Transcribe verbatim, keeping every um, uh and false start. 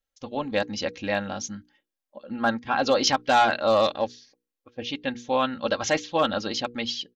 Testosteronwert nicht erklären lassen. Und man kann, also ich habe da äh, auf verschiedenen Foren, oder was heißt Foren? Also ich habe mich